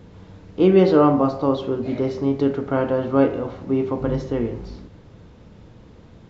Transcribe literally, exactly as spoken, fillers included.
areas around bus stops will be designated to prioritise right of way for pedestrians